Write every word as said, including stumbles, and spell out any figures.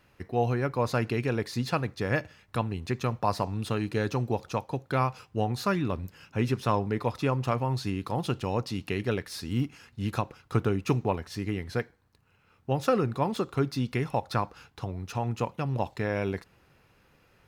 過去一個世紀嘅歷史親歷者，今年即將八十五歲嘅中國作曲家黃西倫喺接受美國之音採訪時，講述咗自己嘅歷史以及佢對中國歷史嘅認識。黃西倫講述佢自己學習同創作音樂嘅歷史。